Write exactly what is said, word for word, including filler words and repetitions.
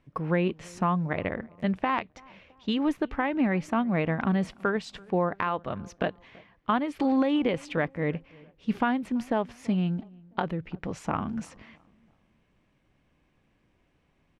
great songwriter. In fact, he was the primary songwriter on his first four albums, but on his latest record, he finds himself singing other people's songs.